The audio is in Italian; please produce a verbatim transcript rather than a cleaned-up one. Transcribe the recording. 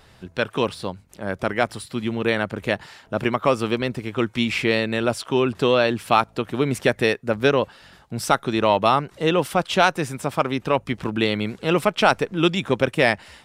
il percorso eh, targato Studio Murena, perché la prima cosa ovviamente che colpisce nell'ascolto è il fatto che voi mischiate davvero un sacco di roba e lo facciate senza farvi troppi problemi, e lo facciate, lo dico perché